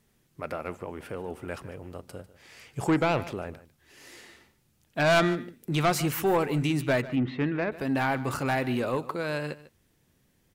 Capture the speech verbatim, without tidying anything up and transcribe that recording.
Maar daar heb ik wel weer veel overleg mee om dat uh, in goede banen te leiden. Um, je was hiervoor in dienst bij Team Sunweb en daar begeleidde je ook uh,